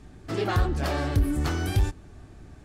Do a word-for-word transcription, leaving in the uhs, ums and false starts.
The mountains.